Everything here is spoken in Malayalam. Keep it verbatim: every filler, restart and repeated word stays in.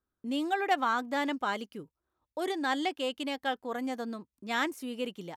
നിങ്ങളുടെ വാഗ്ദാനം പാലിക്കൂ. ഒരു നല്ല കേക്കിനേക്കാൾ കുറഞ്ഞതൊന്നും ഞാൻ സ്വീകരിക്കില്ല.